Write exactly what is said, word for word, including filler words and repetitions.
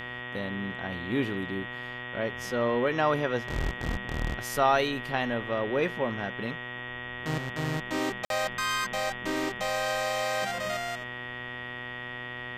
than I usually do. Right, so right now we have a, a saw-y kind of uh, waveform happening.